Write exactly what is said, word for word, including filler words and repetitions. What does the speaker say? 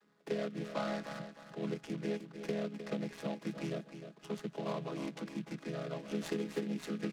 P B cinq pour le Québec, P B connexion P P A. Ça c'est pour envoyer toutes les P P A. Alors je sélectionne sur des